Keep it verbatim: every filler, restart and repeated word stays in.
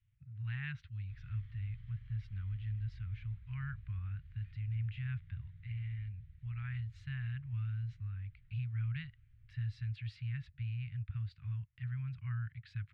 last week's update with this No Agenda Social art bot that dude named Jeff built. And what I had said was, like, he wrote it to censor C S B and post all everyone's art except for